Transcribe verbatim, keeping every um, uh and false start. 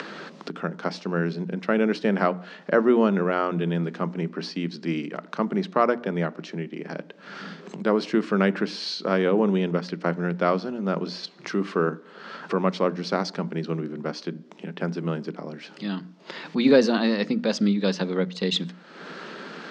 the current customers, and, and trying to understand how everyone around and in the company perceives the uh, company's product and the opportunity ahead. That was true for Nitrous I O when we invested five hundred thousand, and that was true for for much larger SaaS companies when we've invested, you know, tens of millions of dollars. Yeah. Well, you guys, I, I think, Bessemer, you guys have a reputation